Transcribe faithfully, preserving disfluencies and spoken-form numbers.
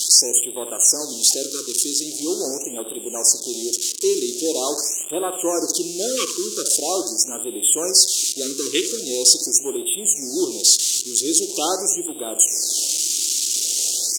Processo de votação, o Ministério da Defesa enviou ontem ao Tribunal Superior Eleitoral relatório que não oculta fraudes nas eleições e ainda reconhece que os boletins de urnas e os resultados divulgados